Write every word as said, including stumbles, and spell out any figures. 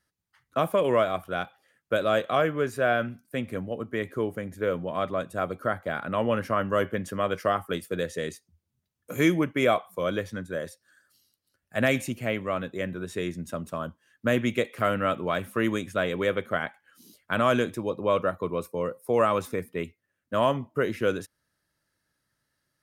I felt all right after that. But like I was um, thinking, what would be a cool thing to do, and what I'd like to have a crack at, and I want to try and rope in some other triathletes for this is, who would be up for listening to this? An eighty K run at the end of the season sometime. Maybe get Kona out the way. Three weeks later, we have a crack. And I looked at what the world record was for it, four hours fifty. Now, I'm pretty sure that